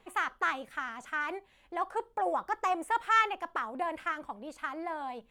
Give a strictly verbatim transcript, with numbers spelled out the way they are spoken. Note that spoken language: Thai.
สาบไต่ขาฉันแล้วคือปลวกก็เต็มเสื้อผ้าในกระเป๋าเดินทางของดิฉันเลย